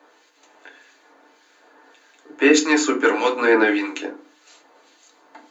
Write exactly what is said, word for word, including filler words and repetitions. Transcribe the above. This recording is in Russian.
песни супермодные новинки